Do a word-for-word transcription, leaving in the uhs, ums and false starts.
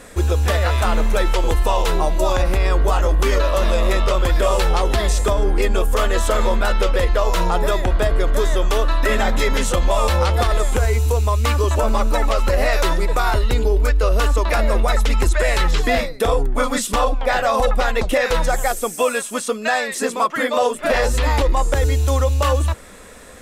With the pack, I caught a play from a foe. I'm one hand wide a wheel, other hand thumbing dough. I reach go in the front and serve them out the back door. I double back and put some up, then I give me some more. I call a play for my amigos while my compas to have it. We bilingual with the hustle, got the white speaking Spanish. Big dope when we smoke, got a whole pound of cabbage. I got some bullets with some names since my primos passed. Put my baby through the most.